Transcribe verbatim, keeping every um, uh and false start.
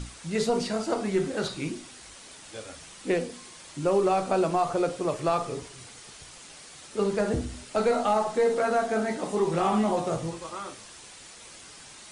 जिस वक्त शाह साहब ने ये बहस की कि लौला का लमा खलक़तुल अफ़लाक, तो कहते अगर आपके पैदा करने का प्रोग्राम ना होता तो